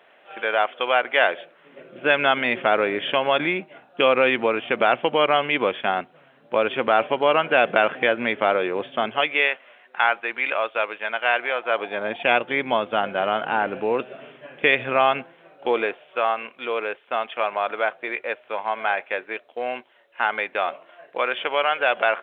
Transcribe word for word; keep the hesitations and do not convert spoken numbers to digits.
زیر رفت و برگشت. ضمن میفرای شمالی دارای بارش برف و باران می باشند. بارش برف و باران در برخی از میفرای استانهای اردبیل، آذربایجان غربی، آذربایجان شرقی، مازندران، البرز، تهران، گلستان، لرستان، چهارمحال بختیاری، اصفهان مرکزی، قم، همدان. بارش باران در برخی